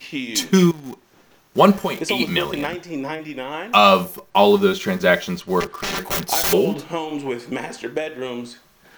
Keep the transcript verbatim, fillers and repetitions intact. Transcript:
Huge. Two, one point eight million nineteen ninety-nine of all of those transactions were credit cards sold. I sold homes with master bedrooms